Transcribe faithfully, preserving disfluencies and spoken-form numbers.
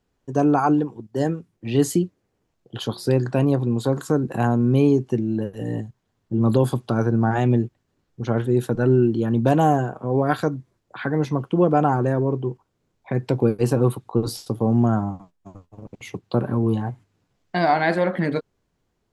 ده اللي علم قدام جيسي الشخصية التانية في المسلسل أهمية ال- النظافة بتاعة المعامل، مش عارف ايه. فده ال- يعني بنى، هو أخد حاجة مش مكتوبة بنى عليها برضو حتة كويسة أوي في القصة. فهم شطار أوي يعني. انا أنا عايز اقول لك ان ده